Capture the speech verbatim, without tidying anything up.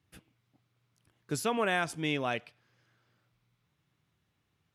Because someone asked me, like,